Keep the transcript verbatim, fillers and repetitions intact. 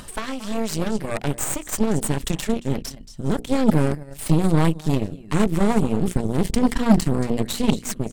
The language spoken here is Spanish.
Five years younger at six months after treatment. Look younger, feel like you. Add volume for lift and contour in the cheeks with